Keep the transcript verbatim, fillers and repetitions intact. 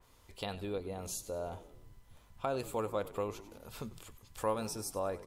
you can do against uh, highly fortified pro provinces like